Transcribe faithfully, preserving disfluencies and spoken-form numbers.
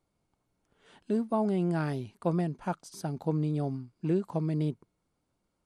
หรือเว้าง่ายๆก็แม่นพรรคสังคมนิยมหรือคอมมิวนิสต์